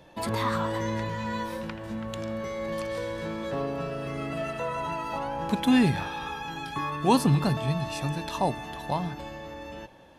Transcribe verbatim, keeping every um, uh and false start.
这太好了。不对呀，我怎么感觉你像在套我的话呢？